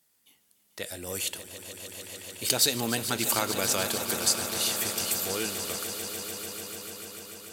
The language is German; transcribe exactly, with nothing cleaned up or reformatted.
der Erleuchtung. Ich lasse im Moment mal die Frage beiseite, ob wir das eigentlich wirklich wollen oder können.